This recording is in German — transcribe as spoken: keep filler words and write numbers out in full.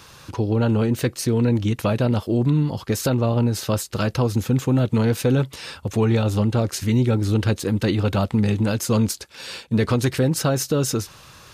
Corona-Neuinfektionen geht weiter nach oben. Auch gestern waren es fast dreitausendfünfhundert neue Fälle, obwohl ja sonntags weniger Gesundheitsämter ihre Daten melden als sonst. In der Konsequenz heißt das, es